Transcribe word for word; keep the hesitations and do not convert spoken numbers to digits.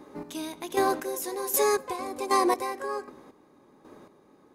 結局その全てがまたこ